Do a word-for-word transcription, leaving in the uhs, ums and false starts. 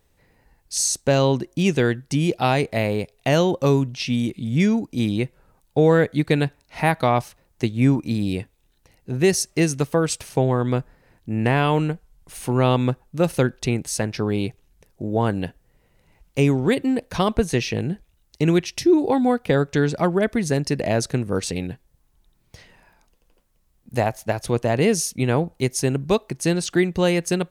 spelled either D I A L O G U E, or you can hack off the U E. This is the first form noun from the thirteenth century. One, a written composition in which two or more characters are represented as conversing. That's that's what that is. You know, it's in a book, it's in a screenplay, it's in a